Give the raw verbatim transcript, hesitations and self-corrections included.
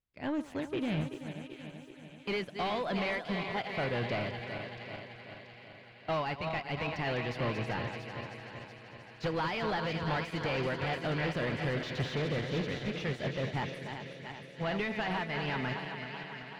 Oh, it's Slurpee Day. It is All American Pet Photo Day. Oh, I think I, I think Tyler just rolled his eyes. July eleventh marks the day where pet owners are encouraged to share their favorite pictures of their pets. Wonder if I have any on my